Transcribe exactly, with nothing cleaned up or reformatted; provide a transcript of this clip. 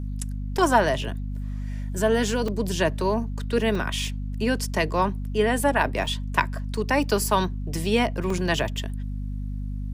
To zależy. Zależy od budżetu, który masz i od tego, ile zarabiasz. Tak, tutaj to są dwie różne rzeczy.